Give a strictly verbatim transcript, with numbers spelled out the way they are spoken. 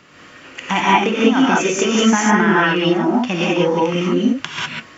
I am thinking of visiting San Marino. Can you go with me?